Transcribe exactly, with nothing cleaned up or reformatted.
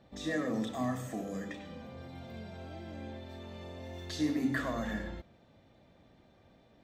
Gerald R. Ford, Jimmy Carter.